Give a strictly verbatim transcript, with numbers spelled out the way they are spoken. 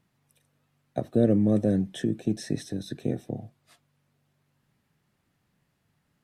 I've got a mother and two kid sisters to care for.